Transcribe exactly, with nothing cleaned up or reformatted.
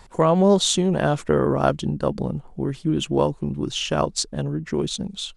Cromwell soon after arrived in Dublin, where he was welcomed with shouts and rejoicings.